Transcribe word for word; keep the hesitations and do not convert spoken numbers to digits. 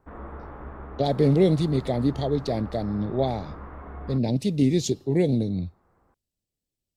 กลายเป็นเรื่องที่มีการวิพากษ์วิจารณ์กันว่าเป็นหนังที่ดีที่สุดเรื่องหนึ่ง